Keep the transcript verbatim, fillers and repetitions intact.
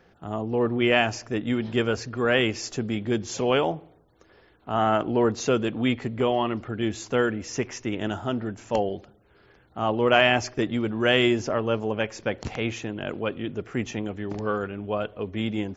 Uh, Lord, we ask that you would give us grace to be good soil, uh, Lord, so that we could go on and produce thirty, sixty, and one hundred fold. Uh, Lord, I ask that you would raise our level of expectation at what you, the preaching of your word and what obedience